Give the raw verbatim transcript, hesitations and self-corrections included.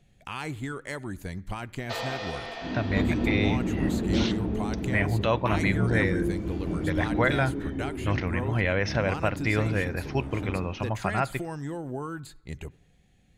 I Hear Everything Podcast Network. También aquí me he juntado con amigos de, de la escuela. Nos reunimos ahí a veces a ver partidos de, de fútbol, que los dos somos fanáticos.